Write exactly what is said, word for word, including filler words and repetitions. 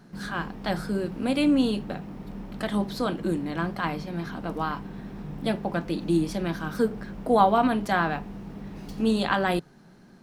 ค่ะแต่คือไม่ได้มีแบบกระทบส่วนอื่นในร่างกายใช่ไหมคะแบบว่ายังปกติดีใช่ไหมคะคือกลัวว่ามันจะแบบมีอะไร